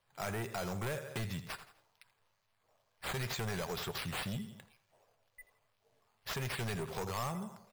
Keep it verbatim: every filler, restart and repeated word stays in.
allez à l'onglet Edit. Sélectionnez la ressource ici. Sélectionnez le programme